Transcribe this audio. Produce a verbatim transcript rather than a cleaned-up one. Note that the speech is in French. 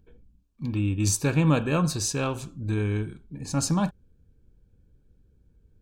les, les historiens modernes se servent de, essentiellement,